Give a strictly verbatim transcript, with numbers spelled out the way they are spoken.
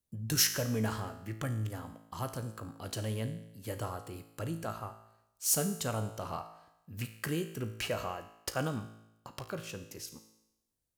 दुष्कर्मिणः विपण्याम् आतङ्कम् अजनयन् यदा ते परितः सञ्चरन्तः विक्रेतृभ्यः धनम् अपकर्षन्ति स्म।